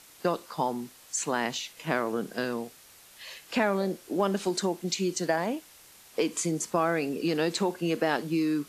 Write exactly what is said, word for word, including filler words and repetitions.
dot com slash Carolyn Earl. Carolyn, wonderful talking to you today. It's inspiring, you know, talking about you